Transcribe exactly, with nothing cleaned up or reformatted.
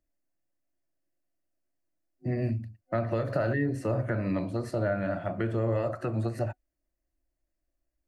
امم انا اتفرجت عليه الصراحه، كان مسلسل يعني حبيته أوي، اكتر مسلسل